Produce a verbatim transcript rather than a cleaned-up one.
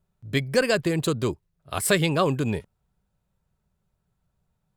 బిగ్గరగా తేన్చోద్దు. అసహ్యంగా ఉంటుంది.